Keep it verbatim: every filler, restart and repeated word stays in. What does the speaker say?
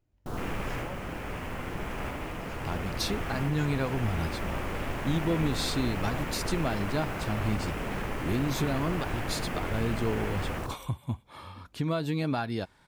다비치 안녕이라고 말하지 마. 이범희씨 마주치지 말자. 장혜진 웬수랑은 마주치지 말아야죠 하셨고 김하중의 말이야.